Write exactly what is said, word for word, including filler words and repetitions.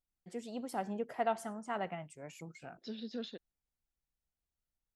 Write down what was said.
就是一不小心就开到乡下的感觉，是不是？就是就是。